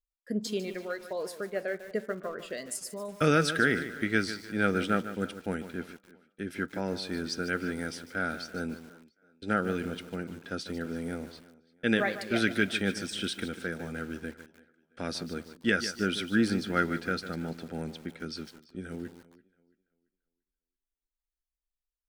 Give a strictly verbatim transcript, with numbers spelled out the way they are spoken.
continue to work flows for the other different versions as well. Oh, that's great, because, you know, there's not much point. If if your policy is that everything has to pass, then there's not really much point in testing everything else. And it, right, there's yeah. a good chance it's just going to fail on everything, possibly. Yes, there's reasons why we test on multiple ones, because of, you know, we